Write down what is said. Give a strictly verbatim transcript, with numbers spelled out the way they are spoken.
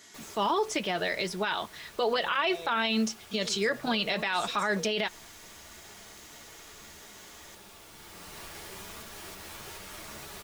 fall together as well. But what I find, you know, to your point about hard data,